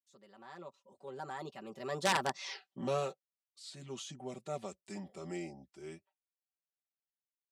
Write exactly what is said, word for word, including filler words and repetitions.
della mano o con la manica mentre mangiava. Ma se lo si guardava attentamente...